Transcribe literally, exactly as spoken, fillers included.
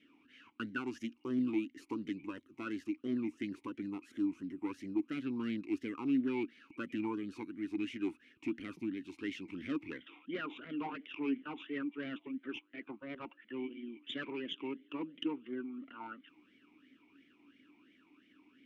And that is the only stumbling block. That is the only thing stopping that school from progressing. With that in mind, is there any way that the Northern Secretaries Initiative to pass new legislation can help here? Yes, and actually that's the interesting perspective right up to the Secretary of State, Doug Dublin, uh,